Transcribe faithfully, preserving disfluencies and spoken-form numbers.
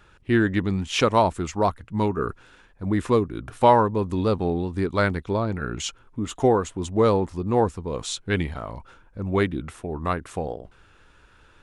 Here Gibbons shut off his rocket motor, and we floated far above the level of the Atlantic liners, whose course was well to the north of us, anyhow, and waited for nightfall.